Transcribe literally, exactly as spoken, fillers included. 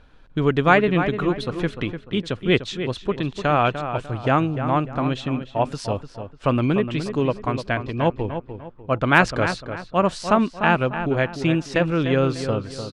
We were divided into groups of fifty, each of which was put in charge of a young non-commissioned officer from the military school of Constantinople, or Damascus, or of some Arab who had seen several years' service.